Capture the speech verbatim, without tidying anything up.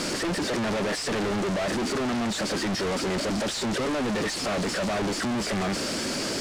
Sempre tornava ad essere longobardo per una manciata di giorni, per darsi intorno a vedere spade, cavalli, tuniche, mantelli.